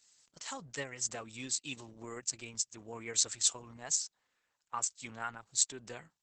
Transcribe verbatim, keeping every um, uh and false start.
"But how darest thou use evil words against the warriors of his holiness?" asked Eunana, who stood there.